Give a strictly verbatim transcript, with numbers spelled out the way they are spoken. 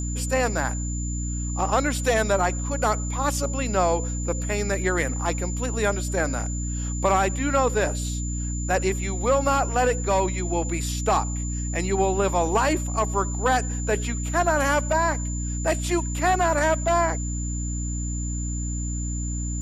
understand that. Uh, understand that I could not possibly know the pain that you're in. I completely understand that. But I do know this, that if you will not let it go, you will be stuck. And you will live a life of regret that you cannot have back. That you cannot have back.